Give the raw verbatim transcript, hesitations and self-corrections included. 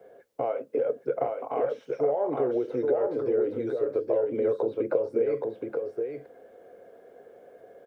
Uh, uh, are stronger with regard to their use of the power of miracles because they because they